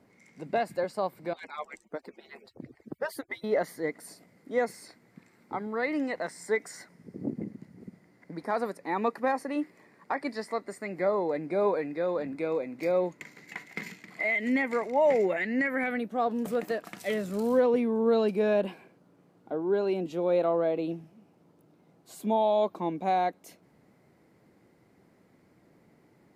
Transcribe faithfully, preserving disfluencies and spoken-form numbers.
the best airsoft gun I would recommend, this would be a six. Yes, I'm rating it a six because of its ammo capacity. I could just let this thing go and go and go and go and go and never, whoa, and never have any problems with it. It is really, really good. I really enjoy it already. Small, compact.